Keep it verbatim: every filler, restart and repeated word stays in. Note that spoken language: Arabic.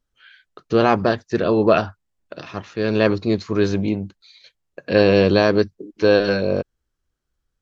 كنت بلعب بقى كتير قوي بقى. حرفيا لعبة نيد فور سبيد. آه لعبة